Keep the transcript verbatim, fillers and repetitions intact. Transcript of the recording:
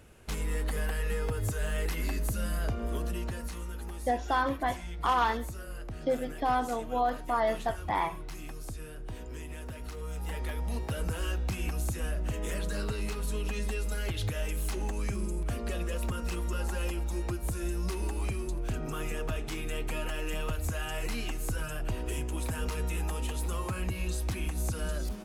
The song went on to become a worldwide success.